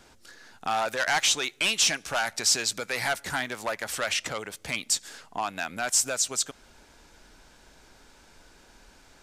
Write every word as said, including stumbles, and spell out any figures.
Uh, they're actually ancient practices, but they have kind of like a fresh coat of paint on them. That's, that's what's going on.